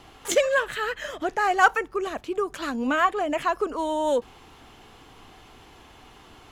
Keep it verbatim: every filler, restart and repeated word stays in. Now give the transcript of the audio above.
จริงเหรอคะโอ้ตายแล้วเป็นกุหลาบที่ดูขลังมากเลยนะคะคุณอู